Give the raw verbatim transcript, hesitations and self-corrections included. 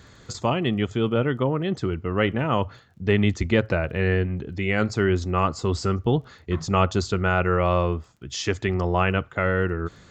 fine, and you'll feel better going into it. But right now, they need to get that. And the answer is not so simple. It's not just a matter of shifting the lineup card or